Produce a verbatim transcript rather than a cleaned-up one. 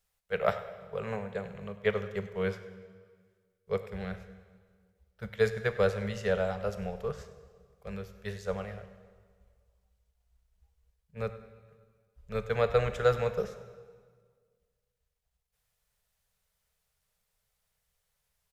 Pero, ah, igual no, ya no, no pierdo tiempo eso. ¿O qué más? ¿Tú crees que te puedas enviciar a las motos cuando empieces a manejar? ¿No, no te matan mucho las motos?